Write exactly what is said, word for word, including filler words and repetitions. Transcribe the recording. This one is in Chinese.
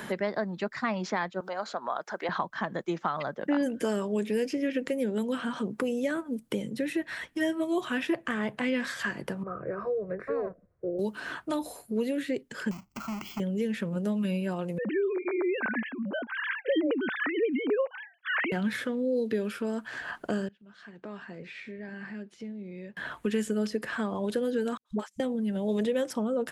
随便呃你就看一下，就没有什么特别好看的地方了，对吧？是的，我觉得这就是跟你们温哥华很不一样的点，就是因为温哥华是挨挨着海的嘛，然后我们只有湖，嗯、那湖就是很很平静，什么都没有，里面海洋生物，比如说呃什么海豹、海狮啊，还有鲸鱼，我这次都去看了，我真的觉得好羡慕你们，我们这边从来都看